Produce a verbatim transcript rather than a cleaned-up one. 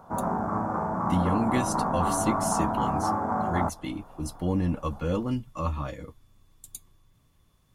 The youngest of six siblings, Grigsby was born in Oberlin, Ohio.